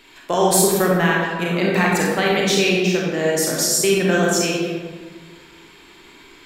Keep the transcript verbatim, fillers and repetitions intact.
but also from that, you know, impact of climate change, from the sort of sustainability